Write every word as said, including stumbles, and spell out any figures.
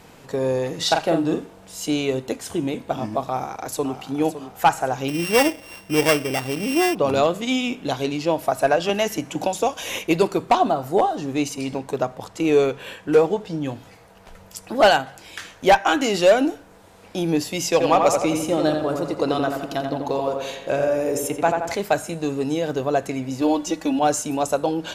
que chacun d'eux s'est exprimé par mmh. rapport à, à son opinion à son... face à la religion, le rôle de la religion dans mmh. leur vie, la religion face à la jeunesse et tout consort. Et donc, par ma voix, je vais essayer donc d'apporter euh, leur opinion. Voilà. Il y a un des jeunes, il me suit sur moi parce qu'ici on a un faut qu'on est en Afrique, hein, donc euh, c'est pas très facile de venir devant la télévision dire que moi si moi ça, donc